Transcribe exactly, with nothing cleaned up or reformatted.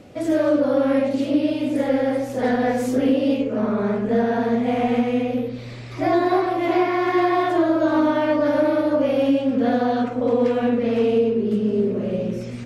The Lord Jesus asleep on the hay. The cattle are lowing, the poor baby